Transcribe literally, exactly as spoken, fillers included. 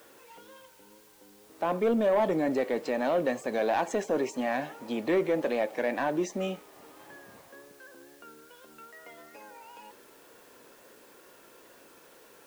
Tampil mewah dengan jaket Chanel dan segala aksesorisnya, G-Dragon terlihat keren abis nih.